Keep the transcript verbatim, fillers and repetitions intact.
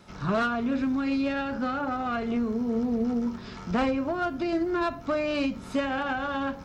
Галю ж моя, Галю, дай води напиться,